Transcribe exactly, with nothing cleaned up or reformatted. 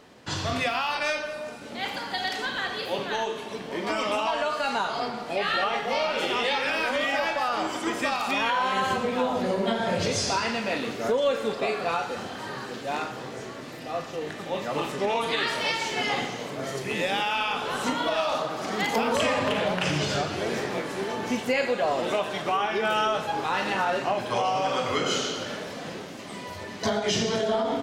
Van die haren! Esto te ves mamadísima. Und gut. Immer locker machen. Ja. Beine melden. So ist super. Gerade. Ja. Schaut so. Ja, aber gut. Ja, super. Sieht sehr gut aus. Auf die Beine. Beine halten. Aufbauen. Dankeschön, meine Damen.